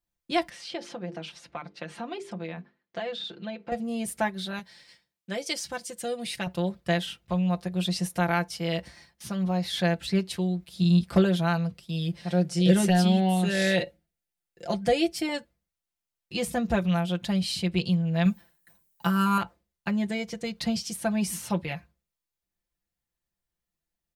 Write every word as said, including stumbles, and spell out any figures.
Jak się sobie dasz wsparcie? Samej sobie dajesz, najpewniej jest tak, że dajecie wsparcie całemu światu też, pomimo tego, że się staracie, są wasze przyjaciółki, koleżanki, rodzice, rodzice. Oddajecie, jestem pewna, że część siebie innym, a, a nie dajecie tej części samej sobie.